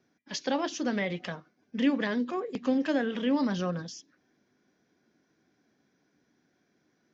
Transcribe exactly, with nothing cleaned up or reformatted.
Es troba a Sud-amèrica: riu Branco i conca del riu Amazones.